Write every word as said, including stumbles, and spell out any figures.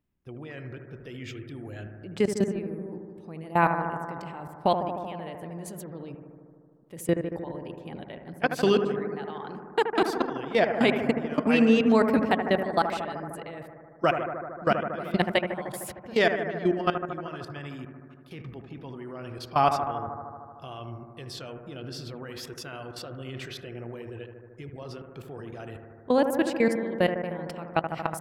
the win, but, but they usually do win. Just as you pointed out, it's good to have quality candidates. I mean, this is a really, this is a quality candidate. And so absolutely. Cheering that on. Absolutely, yeah. Like, you know, we I, need more competitive elections if right, right. If nothing else. Yeah, I mean, you want you want as many capable people to be running as possible. Um, and so, you know, this is a race that's now suddenly interesting in a way that it, it wasn't before he got in. Well, let's switch gears a little bit and talk about the House